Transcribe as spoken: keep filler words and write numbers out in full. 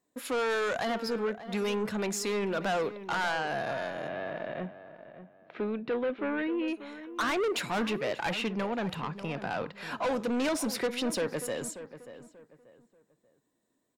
for an episode we're doing coming soon about uh food delivery. I'm in charge of it. I should know what I'm talking about. Oh, the meal subscription services.